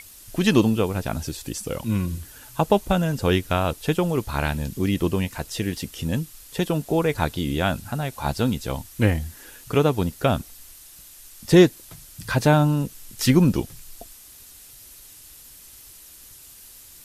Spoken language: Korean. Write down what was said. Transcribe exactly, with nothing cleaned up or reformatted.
굳이 노동조합을 하지 않았을 수도 있어요. 음. 합법화는 저희가 최종으로 바라는 우리 노동의 가치를 지키는 최종 골에 가기 위한 하나의 과정이죠. 네. 그러다 보니까 제 가장 지금도